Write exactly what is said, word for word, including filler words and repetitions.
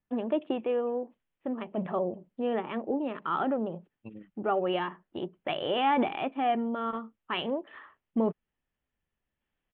những cái chi tiêu sinh hoạt bình thường như là ăn uống, nhà ở đồ nè. Ừ. Rồi à, chị sẽ để thêm ờ, khoảng mười